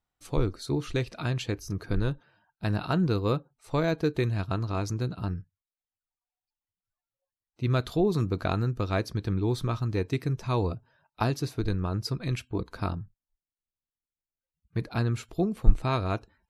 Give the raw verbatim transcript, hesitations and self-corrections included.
Volk so schlecht einschätzen könne, eine andere feuerte den Heranrasenden an. Die Matrosen begannen bereits mit dem Losmachen der dicken Taue, als es für den Mann zum Endspurt kam. Mit einem Sprung vom Fahrrad